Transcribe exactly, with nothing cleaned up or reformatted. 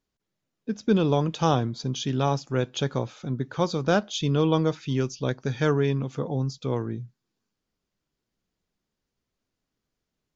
It's been a long time since she last read Chekhov, and because of that she no longer feels like the heroine of her own story.